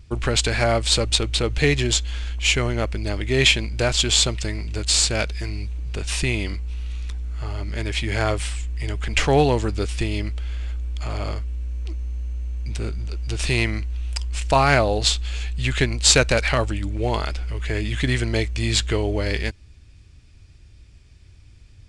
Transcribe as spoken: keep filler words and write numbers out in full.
WordPress to have sub sub sub pages showing up in navigation. That's just something that's set in the theme, um, and if you have you know control over the theme, uh, the, the the theme files, you can set that however you want. Okay, you could even make these go away.